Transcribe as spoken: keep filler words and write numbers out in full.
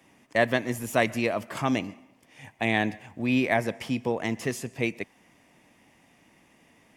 Advent is this idea of coming, and we as a people anticipate the